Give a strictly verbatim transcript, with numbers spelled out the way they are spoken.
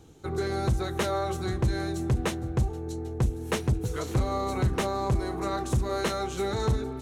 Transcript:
Каждый день, в которой главный враг своя жизнь.